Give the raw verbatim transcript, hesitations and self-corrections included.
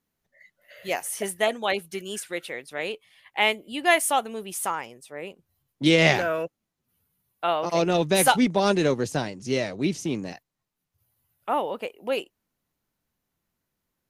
Yes, his then wife Denise Richards, right? And you guys saw the movie Signs, right? Yeah. No. Oh, okay. Oh no, Vex, so we bonded over Signs. Yeah, we've seen that. Oh, okay. Wait.